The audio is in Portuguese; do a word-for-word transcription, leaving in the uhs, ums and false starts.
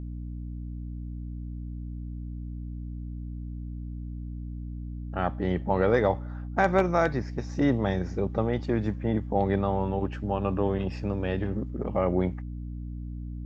Ah, ping-pong é legal. Ah, é verdade, esqueci, mas eu também tive de ping-pong no, no último ano do ensino médio. Eu,